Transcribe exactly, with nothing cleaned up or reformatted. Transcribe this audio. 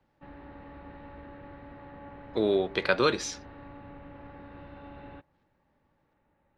O Pecadores?